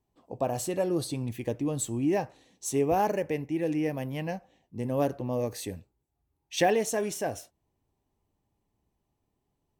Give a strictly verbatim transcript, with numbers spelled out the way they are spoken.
o para hacer algo significativo en su vida, se va a arrepentir el día de mañana de no haber tomado acción. Ya les avisás.